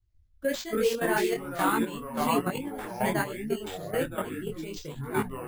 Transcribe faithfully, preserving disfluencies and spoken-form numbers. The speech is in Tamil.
கிருஷ்ணதேவராயர் தாமே ஸ்ரீ வைணவ சம்பிரதாயத்தில் செயல்பட இயற்கை பெற்றார்.